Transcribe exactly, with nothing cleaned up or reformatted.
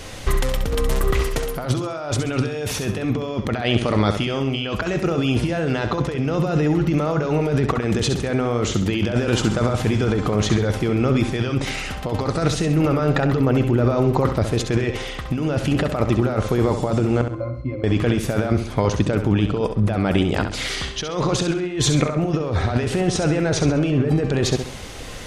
As dúas menos dez, tempo para a información local e provincial. Na COPE nova de última hora, un home de corenta e sete anos de idade resultaba ferido de consideración no Vicedo ao cortarse nunha man cando manipulaba un cortacéspede nunha finca particular. Foi evacuado nunha ambulancia medicalizada ao Hospital Público da Mariña. Son José Luis Ramudo. A defensa de Ana Sandamil vende presenza